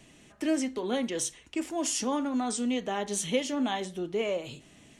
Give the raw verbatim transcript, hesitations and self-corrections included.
Transitolândias que funcionam nas unidades regionais do D R.